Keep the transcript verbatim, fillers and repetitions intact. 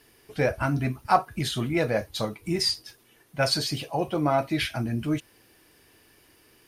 an dem Abisolierwerkzeug ist, dass es sich automatisch an den Durch